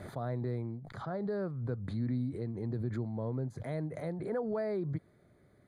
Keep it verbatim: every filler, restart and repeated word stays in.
finding kind of the beauty in individual moments, and and in a way